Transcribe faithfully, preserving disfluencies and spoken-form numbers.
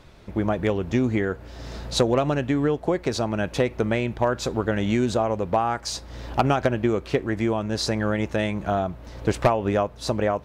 we might be able to do here. So what I'm going to do real quick is I'm going to take the main parts that we're going to use out of the box. I'm not going to do a kit review on this thing or anything. Um, there's probably out, somebody out